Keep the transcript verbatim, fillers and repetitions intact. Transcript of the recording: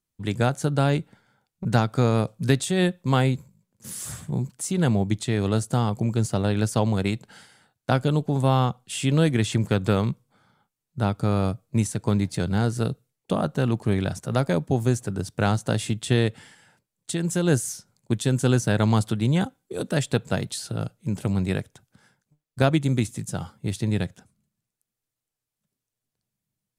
obligat să dai. Dacă, de ce mai ținem obiceiul ăsta acum când salariile s-au mărit, dacă nu cumva și noi greșim că dăm, dacă ni se condiționează toate lucrurile astea. Dacă ai o poveste despre asta și ce, ce înțeles, cu ce înțeles ai rămas tu din ea, eu te aștept aici să intrăm în direct. Gabi din Bistrița, ești în direct.